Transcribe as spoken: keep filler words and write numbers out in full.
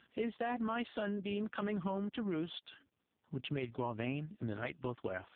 Is that my sunbeam coming home to roost? Which made Gauvain and the knight both laugh.